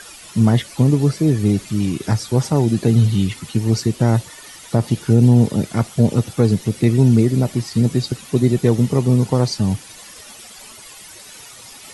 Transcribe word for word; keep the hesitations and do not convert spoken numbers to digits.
Mas quando você vê que a sua saúde está em risco, que você está tá ficando, a, por exemplo, eu teve um medo na piscina, pessoa que poderia ter algum problema no coração.